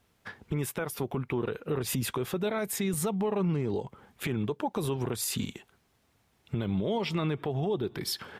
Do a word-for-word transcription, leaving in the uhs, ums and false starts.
Міністерство культури Російської Федерації заборонило фільм до показу в Росії. Не можна не погодитись,